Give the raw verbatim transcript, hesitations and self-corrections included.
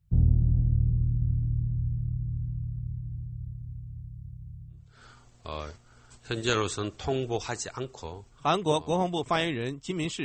呃，현재로서는 통보하지 않고 韩国国防部发言人金明世